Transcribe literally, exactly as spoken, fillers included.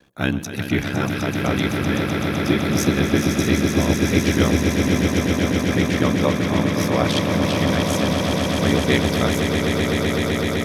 And if you have had value from it, do consider visiting our Patreon, patreon dot com slash where you'll be able to